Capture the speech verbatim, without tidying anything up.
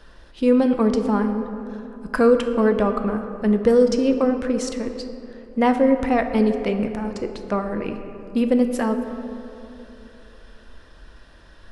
Human or divine, a code or a dogma, an ability or a priesthood. Never repair anything about it thoroughly, even itself.